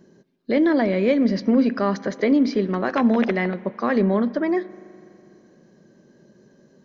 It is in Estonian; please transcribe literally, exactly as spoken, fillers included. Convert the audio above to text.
Lennale jäi eelmisest muusika-aastast enim silma väga moodi läinud vokaali moonutamine?